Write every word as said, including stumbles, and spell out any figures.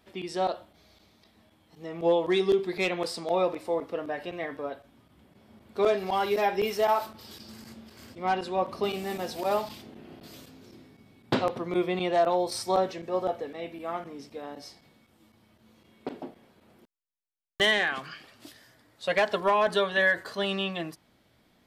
these up. And then we'll re-lubricate them with some oil before we put them back in there. But go ahead and while you have these out, you might as well clean them as well. Help remove any of that old sludge and buildup that may be on these guys. Now, so I got the rods over there cleaning and